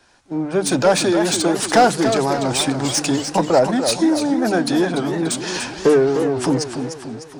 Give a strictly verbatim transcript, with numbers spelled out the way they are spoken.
rzeczy da się jeszcze w każdej działalności ludzkiej poprawić i miejmy nadzieję, że również funkcjonuje.